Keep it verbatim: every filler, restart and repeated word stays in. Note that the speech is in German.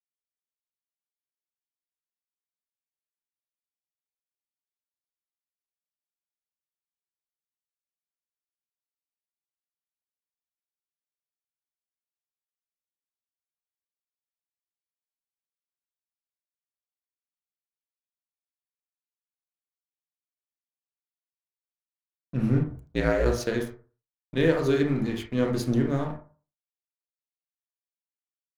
Mhm. Ja, ja, safe. Ne, also eben, ich bin ja 'n bisschen jünger.